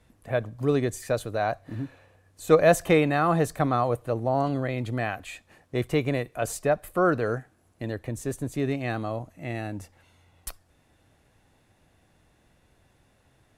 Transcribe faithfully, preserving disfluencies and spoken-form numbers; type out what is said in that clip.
had really good success with that. Mm-hmm. So S K now has come out with the long range match. They've taken it a step further in their consistency of the ammo, and